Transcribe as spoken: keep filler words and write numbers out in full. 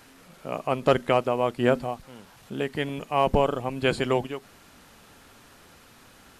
अंतर का दावा किया था, लेकिन आप और हम जैसे लोग जो